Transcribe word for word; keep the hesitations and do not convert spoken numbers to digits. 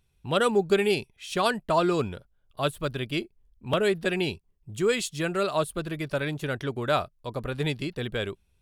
మరో ముగ్గురిని షాన్ టాలోన్ ఆసుపత్రికి, మరో ఇద్దరిని జూయిష్ జనరల్ ఆసుపత్రికి తరలించినట్లు కూడా ఒక ప్రతినిధి తెలిపారు.